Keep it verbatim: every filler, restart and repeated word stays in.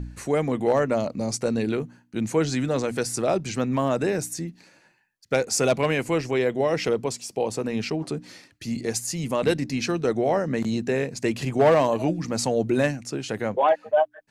Une fois, moi, Gwar, dans, dans cette année-là. Puis une fois, je les ai vus dans un festival, puis je me demandais, esti, c'est la première fois que je voyais Gwar, je savais pas ce qui se passait dans les shows, tu sais. Puis esti, il vendait des t-shirts de Gwar, mais il était, c'était écrit Gwar en rouge, mais son blanc, tu sais. J'étais comme... Ouais,